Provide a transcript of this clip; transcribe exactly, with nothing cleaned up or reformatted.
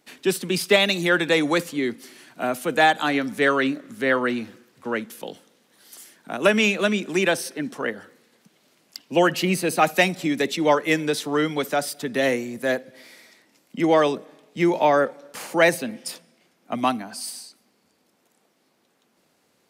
Just to be standing here today with you, uh, for that I am very, very grateful. Uh, let me, let me lead us in prayer. Lord Jesus, I thank you that you are in this room with us today, that you are, you are present among us.